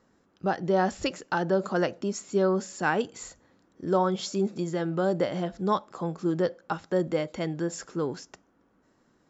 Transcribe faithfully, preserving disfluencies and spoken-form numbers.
but there are six other collective sale sites launched since December that have not concluded after their tenders closed